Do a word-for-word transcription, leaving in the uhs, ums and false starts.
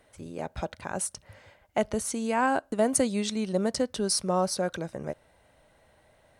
the C E R podcast. At the C E R, events are usually limited to a small circle of investors.